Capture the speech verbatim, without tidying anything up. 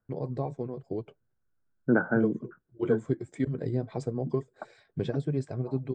نقط ضعفه ونقط قوته. ده ولو حقيقي. في ولو في في يوم من الأيام حصل موقف مش عايزه يستعملها ضده،